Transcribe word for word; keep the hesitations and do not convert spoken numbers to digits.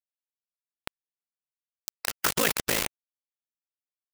Clickbait.